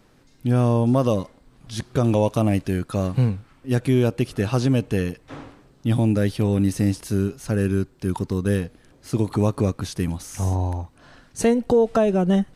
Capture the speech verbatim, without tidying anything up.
いやまだ実感が湧かないというか、うん、野球やってきて初めて日本代表に選出されるっていうことですごくワクワクしています。あ選考会がね